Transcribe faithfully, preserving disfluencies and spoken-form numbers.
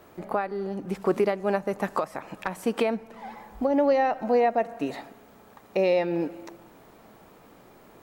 el cual discutir algunas de estas cosas. Así que, bueno, voy a, voy a partir. Eh,